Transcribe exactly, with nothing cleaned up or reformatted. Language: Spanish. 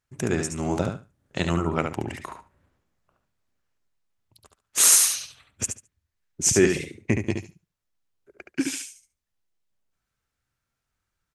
te desnuda en un lugar público. Sí.